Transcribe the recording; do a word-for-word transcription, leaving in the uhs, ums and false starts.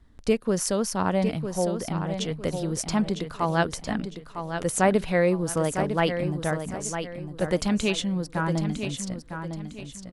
Dick was so sodden Dick and cold so and wretched that he was tempted to call out to them. The sight of Harry was like a light in the darkness, but the temptation was gone in an instant.